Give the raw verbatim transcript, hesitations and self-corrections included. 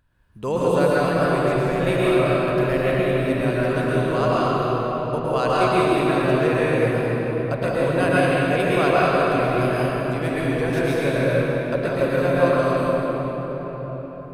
ਦੋ ਹਜ਼ਾਰ ਅੱਠ ਵਿੱਚ ਪਹਿਲੀ ਵਾਰ ਐਥਲੈਟਿਕ ਲੀਗ ਨਾਲ ਜੁੜਨ ਤੋਂ ਬਾਅਦ ਉਹ ਭਾਰਤੀ ਲੀਗ ਨਾਲ ਜੁੜੇ ਰਹੇ ਅਤੇ ਉਹਨਾਂ ਨੇ ਕਈ ਭਾਰਤੀ ਜਿਵੇਂ ਕਿ ਵਿਜੇ ਸ਼ੇਖਰ ਅਤੇ ਕਲਪਨਾ ਕੌਰ